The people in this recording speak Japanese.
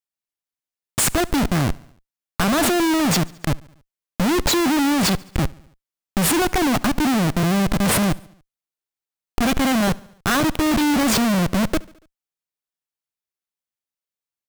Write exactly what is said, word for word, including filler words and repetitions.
Spotify、Amazon Music、YouTube Music、いずれかのアプリをご利用ください。これからも アールケービー ラジオの